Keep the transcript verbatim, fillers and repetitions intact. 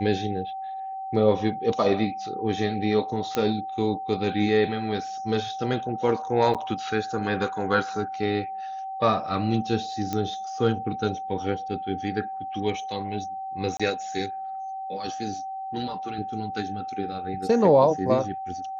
imaginas? Como é óbvio, epá, eu digo hoje em dia o conselho que eu, que eu daria é mesmo esse, mas também concordo com algo que tu disseste também da conversa, que é, pá, há muitas decisões que são importantes para o resto da tua vida que tu as tomas demasiado cedo, ou às vezes numa altura em que tu não tens maturidade ainda Sem sequer para know-how, decidir, claro. e por